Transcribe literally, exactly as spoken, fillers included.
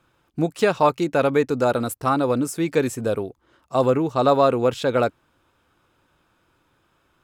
ಮುಖ್ಯ ಹಾಕಿ ತರಬೇತುದಾರನ ಸ್ಥಾನವನ್ನು ಸ್ವೀಕರಿಸಿದರು, ಅವರು ಹಲವಾರು ವರ್ಷಗಳ